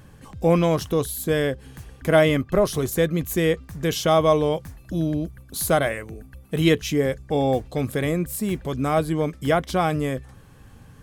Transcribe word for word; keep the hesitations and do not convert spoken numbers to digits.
ono što se krajem prošle sedmice dešavalo u Sarajevu. Riječ je o konferenciji pod nazivom Jačanje